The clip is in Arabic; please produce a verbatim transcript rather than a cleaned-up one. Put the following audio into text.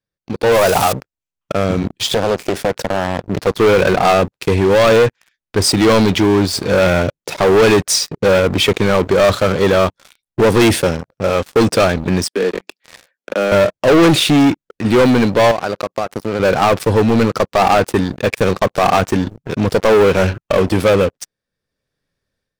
مطور ألعاب، اشتغلت لي فترة بتطوير الألعاب كهواية، بس اليوم يجوز تحولت بشكل أو بآخر إلى وظيفة فول تايم بالنسبة لك. أول شيء اليوم من نباوع على قطاع تطوير الألعاب، فهو مو من القطاعات الأكثر القطاعات المتطورة أو developed.